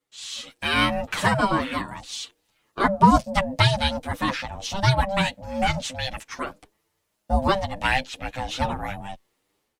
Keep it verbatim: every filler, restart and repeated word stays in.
and Kamala Harris are both debating professionals, so they would make mincemeat of Trump, who won the debates because Hillary went